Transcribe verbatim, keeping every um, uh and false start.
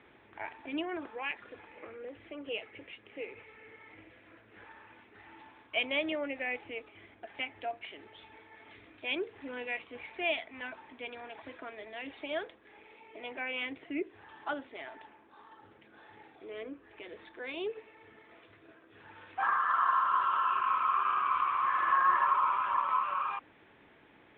Alright, then you want to right click on this thing here, picture two. And then you want to go to effect options. Then you want to go to sound, no, then you want to click on the no sound, and then go down to other sound. And then get a scream.